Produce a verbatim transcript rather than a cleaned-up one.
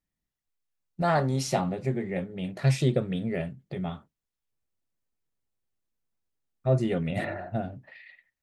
那你想的这个人名，他是一个名人，对吗？超级有名。